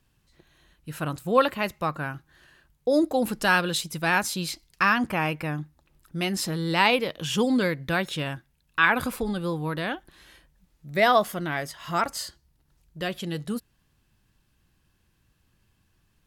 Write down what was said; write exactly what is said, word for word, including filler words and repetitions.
Je verantwoordelijkheid pakken, oncomfortabele situaties aankijken, mensen leiden zonder dat je aardig gevonden wil worden, wel vanuit hart dat je het doet.